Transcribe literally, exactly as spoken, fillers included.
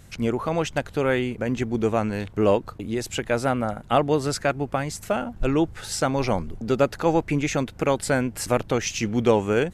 Nieruchomość, na której będzie budowany blok, jest przekazana albo ze Skarbu Państwa lub z samorządu. Dodatkowo pięćdziesiąt procent wartości budowy